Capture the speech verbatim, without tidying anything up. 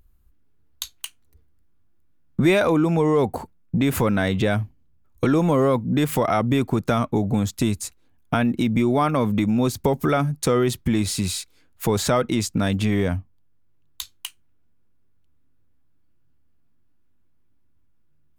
Where Olumo Rock dey for Naija? Olumo Rock dey for Abeokuta, Ogun State, and e be one of the most popular tourist places for southeast Nigeria.